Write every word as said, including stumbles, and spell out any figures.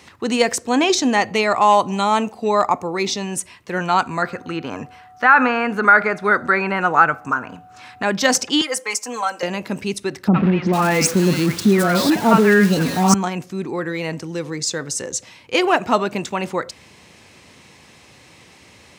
with the explanation that they are all non-core operations that are not market leading. That means the markets weren't bringing in a lot of money. Now, Just Eat is based in London and competes with companies like Delivery Hero and others in online food ordering and delivery services. It went public in twenty fourteen.